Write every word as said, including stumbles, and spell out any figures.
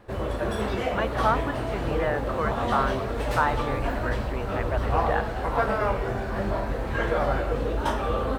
My talk with Sunita corresponds with the five-year anniversary of my brother's death.